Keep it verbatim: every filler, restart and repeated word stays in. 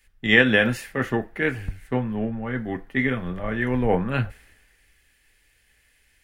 En lens for sukker, som nå må jeg bort til Grønnelag og låne.